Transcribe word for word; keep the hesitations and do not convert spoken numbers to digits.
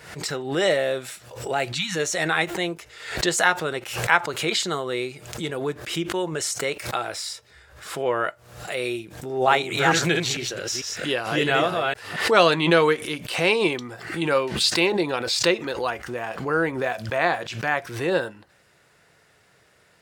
to live like Jesus. And I think just applic- applicationally, you know, would people mistake us for a light version of Jesus? Yeah, you know. Yeah. Well, and you know, it, it came, you know, standing on a statement like that, wearing that badge back then.